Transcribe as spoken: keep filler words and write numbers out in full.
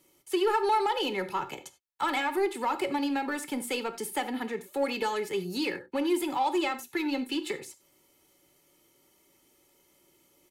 so you have more money in your pocket. On average, Rocket Money members can save up to seven hundred forty dollars a year when using all the app's premium features.